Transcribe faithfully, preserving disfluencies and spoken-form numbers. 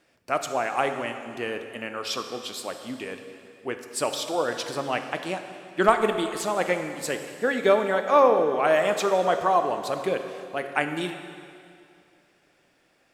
That's why I went and did an inner circle just like you did with self-storage, because I'm like, I can't, you're not going to be, it's not like I can say, here you go, and you're like, oh, I answered all my problems, I'm good. Like, I need